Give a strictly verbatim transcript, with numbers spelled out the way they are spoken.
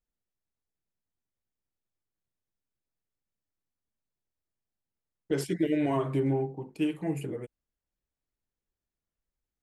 Mais sinon, moi, de mon côté, comme je l'avais